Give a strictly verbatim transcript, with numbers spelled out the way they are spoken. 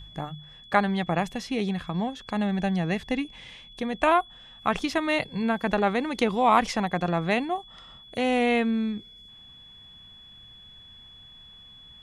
Κάναμε μια παράσταση, έγινε χαμός, κάναμε μετά μια δεύτερη και μετά αρχίσαμε να καταλαβαίνουμε και εγώ άρχισα να καταλαβαίνω ε,